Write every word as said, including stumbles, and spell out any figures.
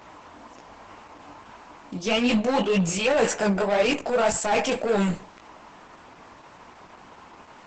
Я не буду делать, как говорит Куросаки-кун.